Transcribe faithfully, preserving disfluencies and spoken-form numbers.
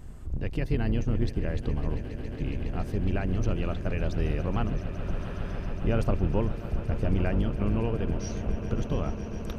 De aquí a cien años no existirá esto, Manolo. Y hace mil años había las carreras de romanos. Y ahora está el fútbol. De aquí a mil años no, no lo veremos. Pero esto da.